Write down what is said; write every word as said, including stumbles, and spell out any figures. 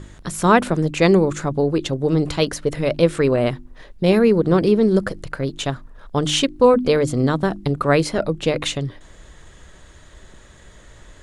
Aside from the general trouble which a woman takes with her everywhere, Mary would not even look at the creature. On shipboard there is another and greater objection.